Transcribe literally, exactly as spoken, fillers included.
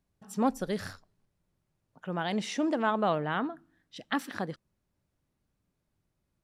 עצמו צריך, כלומר אין שום דבר בעולם שאף אחד יכול